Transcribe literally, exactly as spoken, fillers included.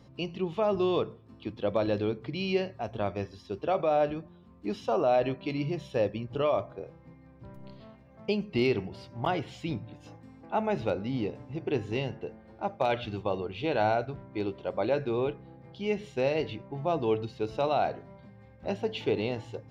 entre o valor que o trabalhador cria através do seu trabalho e o salário que ele recebe em troca. Em termos mais simples, a mais-valia representa a parte do valor gerado pelo trabalhador que excede o valor do seu salário. Essa diferença